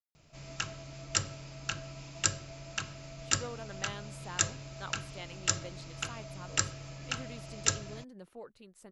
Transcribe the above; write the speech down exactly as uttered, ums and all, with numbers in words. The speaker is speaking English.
She rode on a man's saddle, notwithstanding the invention of side saddles, introduced into England in the fourteenth century.